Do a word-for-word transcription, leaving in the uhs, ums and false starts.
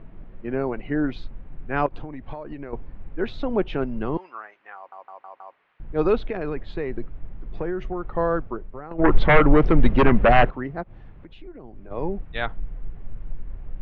you know, and here's now Tony Pollard. You know, there's so much unknown right now. You know, those guys, like say, the, the players work hard. Britt Brown works hard with them to get them back rehab, but you don't know. Yeah.